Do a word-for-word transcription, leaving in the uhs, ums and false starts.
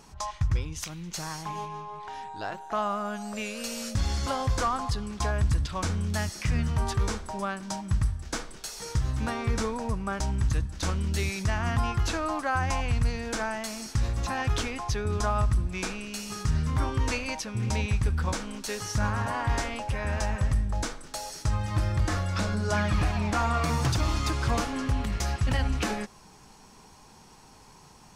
ไม่สนใจและตอนนี้โลกร้อนจนเกินจะทนหนักขึ้นทุกวันไม่รู้ว่ามันจะทนได้นานอีกเท่าไรเมื่อไรถ้าคิดจะรอพรุ่งนี้พรุ่งนี้ถ้ามีก็คงจะสายเกินพลังเราทุกทุกคนนั่นคือ